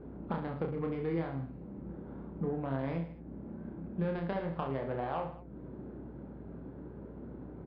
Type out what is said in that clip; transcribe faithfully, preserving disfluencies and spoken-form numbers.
อ่านหนังสือพิมพ์วันนี้หรือยังรู้ไหมเรื่องนั้นใกล้เป็นข่าวใหญ่ไปแล้ว